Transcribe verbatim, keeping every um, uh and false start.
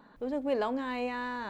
รู้สึกผิดแล้วไงอ่ะ